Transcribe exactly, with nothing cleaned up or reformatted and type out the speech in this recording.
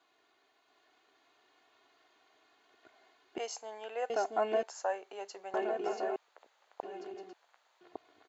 песня niletto анет сай я тебя ненавидел